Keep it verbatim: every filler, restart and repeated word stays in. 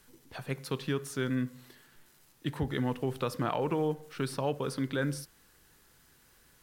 perfekt sortiert sind. Ich gucke immer drauf, dass mein Auto schön sauber ist und glänzt.